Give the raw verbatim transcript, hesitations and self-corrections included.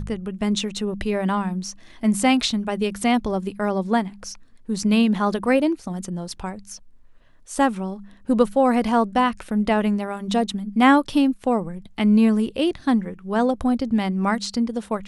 that would venture to appear in arms, and sanctioned by the example of the Earl of Lennox, whose name held a great influence in those parts. Several, who before had held back from doubting their own judgment, now came forward, and nearly eight hundred well-appointed men marched into the fortress.